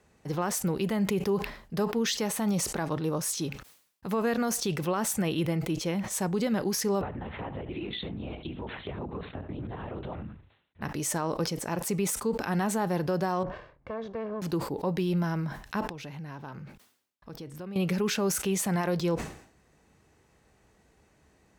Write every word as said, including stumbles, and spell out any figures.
Vlastnú identitu dopúšťa sa nespravodlivosti. Vo vernosti k vlastnej identite sa budeme usilovať nachádzať riešenie i vo vzťahu k ostatným národom. Napísal otec arcibiskup a na záver dodal: každého v duchu objímam a požehnávam. Otec Dominik Hrušovský sa narodil